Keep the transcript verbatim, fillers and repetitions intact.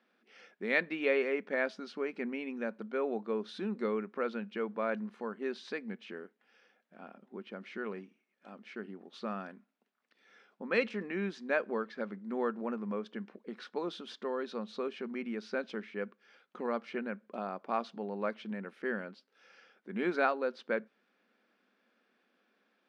The N D A A passed this week, and meaning that the bill will go soon go to President Joe Biden for his signature, uh, which I'm surely I'm sure he will sign. Well, major news networks have ignored one of the most imp- explosive stories on social media censorship, corruption, and uh, possible election interference. The news outlets spent